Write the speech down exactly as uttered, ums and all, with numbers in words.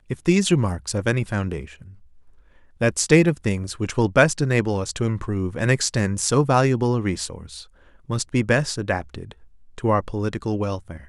If these remarks have any foundation, that state of things which will best enable us to improve and extend so valuable a resource must be best adapted to our political welfare.